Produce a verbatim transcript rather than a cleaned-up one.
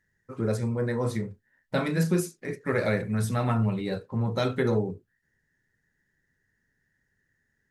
hubiera sido un buen negocio. También después exploré, a ver, no es una manualidad como tal, pero